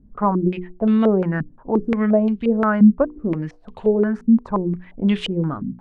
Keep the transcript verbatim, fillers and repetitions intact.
Crombie, the miner, also remained behind but promised to call and see Tom in a few months.